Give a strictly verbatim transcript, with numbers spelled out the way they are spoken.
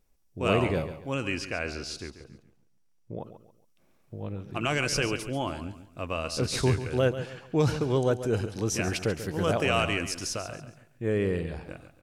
Well, way to go. One of these guys is stupid. One, one of I'm not going to say which one of us is stupid. Let, we'll, we'll let the listeners yeah. try to figure we'll that one out. We'll let the audience out. decide. Yeah, yeah, yeah. yeah.